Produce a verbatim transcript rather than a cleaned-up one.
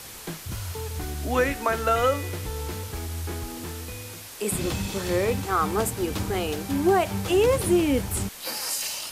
Wait, my love. Is it a bird? Aw, oh, must be a plane. What is it?